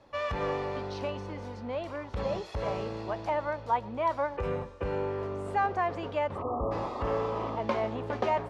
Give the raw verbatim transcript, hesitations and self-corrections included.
He chases his neighbors, they say, whatever, like never. Sometimes he gets, and then he forgets